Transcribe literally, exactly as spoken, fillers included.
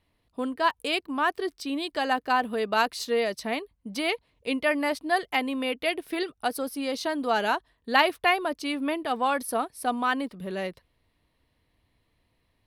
हुनका एकमात्र चीनी कलाकार होयबाक श्रेय छनि जे इंटरनेशनल एनिमेटेड फिल्म एसोसिएशन द्वारा लाइफटाइम अचीवमेंट अवार्डसँ सम्मानित भेलथि।